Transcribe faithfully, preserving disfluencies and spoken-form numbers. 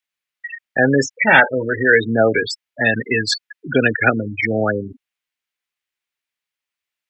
And this cat over here is noticed and is going to come and join